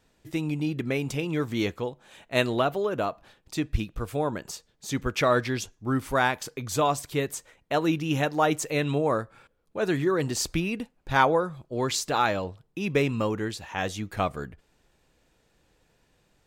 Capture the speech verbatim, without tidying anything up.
Everything you need to maintain your vehicle and level it up to peak performance. Superchargers, roof racks, exhaust kits, L E D headlights, and more. Whether you're into speed, power, or style, eBay Motors has you covered.